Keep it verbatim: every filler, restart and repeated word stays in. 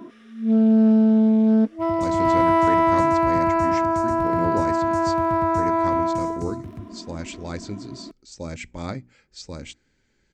License under Creative Commons by Attribution three point oh license. creative commons dot org slash licenses slash by slash